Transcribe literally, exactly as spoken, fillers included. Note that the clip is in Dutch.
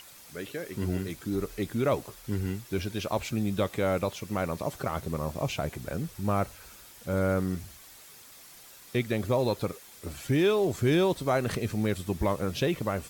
Weet je, ik, mm-hmm. ik, huur, ik huur ook. Mm-hmm. Dus het is absoluut niet dat ik uh, dat soort meiden aan het afkraken ben, aan het afzeiken ben. Maar um, ik denk wel dat er veel, veel te weinig geïnformeerd wordt op belang. En zeker bij